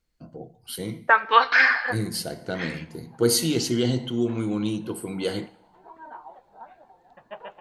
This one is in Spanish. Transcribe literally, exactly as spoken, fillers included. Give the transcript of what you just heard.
Tampoco, ¿sí? Tampoco. Exactamente. Pues sí, ese viaje estuvo muy bonito, fue un viaje